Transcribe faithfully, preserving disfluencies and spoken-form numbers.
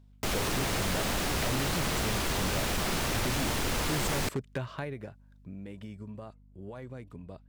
fast ꯐꯨꯗꯇ ꯍꯥꯏꯔꯒ ꯃꯦꯒꯤꯒꯨꯝꯕ ꯋꯥꯏ ꯋꯥꯏꯒꯨꯝꯕ